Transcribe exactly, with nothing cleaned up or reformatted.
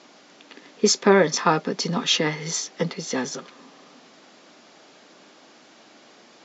His parents, however, did not share his enthusiasm.